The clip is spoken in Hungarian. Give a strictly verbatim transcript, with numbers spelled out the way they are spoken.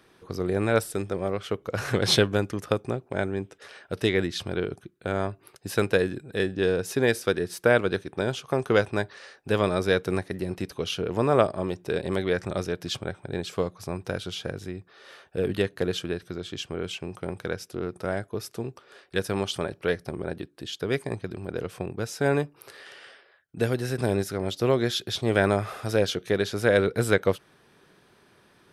foglalkozol ilyennel, ezt szerintem arról sokkal kevesebben tudhatnak, mármint a téged ismerők. Hiszen te egy, egy színész vagy, egy sztár vagy, akit nagyon sokan követnek, de van azért ennek egy ilyen titkos vonala, amit én meg véletlenül azért ismerek, mert én is foglalkozom társasházi ügyekkel, és ugye egy közös ismerősünkön keresztül találkoztunk, illetve most van egy projektemben együtt is tevékenykedünk, majd erről fogunk beszélni. De hogy ez egy nagyon izgalmas dolog, és, és nyilván a, az első kérdés az el, ezzel kapcsolatban